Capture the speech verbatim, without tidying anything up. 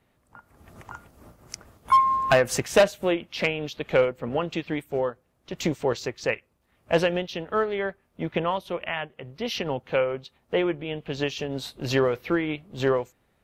I have successfully changed the code from one two three four to two four six eight. As I mentioned earlier, you can also add additional codes. They would be in positions zero three, zero four.